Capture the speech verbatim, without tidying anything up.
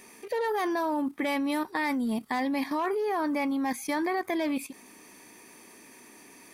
El título ganó un premio Annie al mejor guion de animación de la televisión.